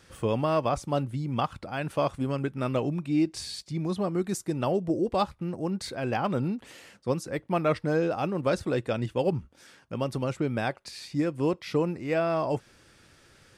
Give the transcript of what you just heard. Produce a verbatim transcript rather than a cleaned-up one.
Firma, was man wie macht, einfach wie man miteinander umgeht, die muss man möglichst genau beobachten und erlernen, sonst eckt man da schnell an und weiß vielleicht gar nicht warum. Wenn man zum Beispiel merkt, hier wird schon eher auf